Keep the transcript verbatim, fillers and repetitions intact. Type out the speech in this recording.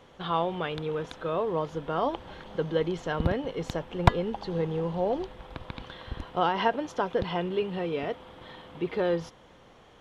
how my newest girl, Rosabelle, the bloody salmon, is settling into her new home. Uh, I haven't started handling her yet because